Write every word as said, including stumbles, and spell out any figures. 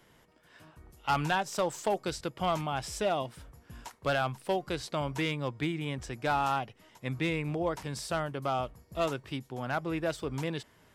I'm not so focused upon myself, but I'm focused on being obedient to God and being more concerned about other people. And I believe that's what ministry